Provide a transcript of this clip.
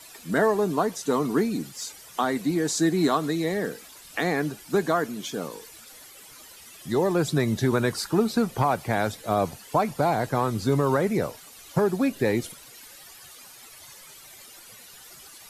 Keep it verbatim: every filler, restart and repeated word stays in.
Marilyn Lightstone reads, Idea City on the Air, and The Garden Show. You're listening to an exclusive podcast of Fight Back on Zoomer Radio. Heard weekdays